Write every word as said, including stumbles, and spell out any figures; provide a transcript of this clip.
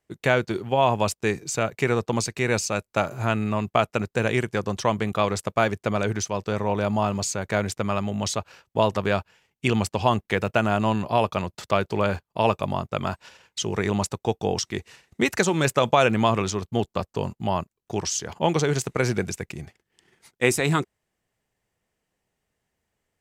käyty vahvasti. Sä kirjoitat omassa kirjassa, että hän on päättänyt tehdä irtioton Trumpin kaudesta päivittämällä Yhdysvaltojen roolia maailmassa ja käynnistämällä muun muassa valtavia ilmastohankkeita. Tänään on alkanut tai tulee alkamaan tämä suuri ilmastokokouskin. Mitkä sun mielestä on Bidenin mahdollisuudet muuttaa tuon maan kurssia? Onko se yhdestä presidentistä kiinni? Ei se ihan